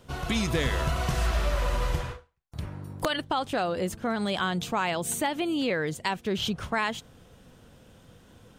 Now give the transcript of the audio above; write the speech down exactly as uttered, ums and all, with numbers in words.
Be there. Gwyneth Paltrow is currently on trial seven years after she crashed